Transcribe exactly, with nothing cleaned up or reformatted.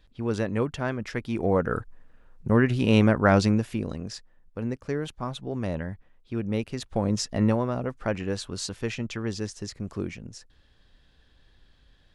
He was at no time a tricky orator, nor did he aim at rousing the feelings, but in the clearest possible manner he would make his points, and no amount of prejudice was sufficient to resist his conclusions.